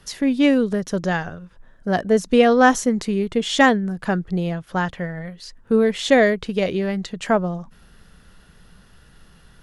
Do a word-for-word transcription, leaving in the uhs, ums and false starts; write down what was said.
It's for you, little dove. Let this be a lesson to you to shun the company of flatterers, who are sure to get you into trouble.